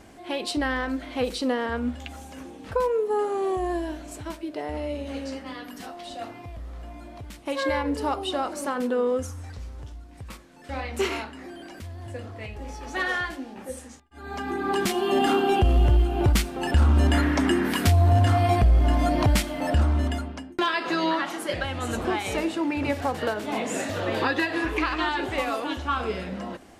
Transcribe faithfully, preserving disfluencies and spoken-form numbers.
H and M, H and M, Converse, happy day. H and M, Topshop. H and M, Topshop, sandals. Primark, something. Vans. Social media problems. I don't know how to feel.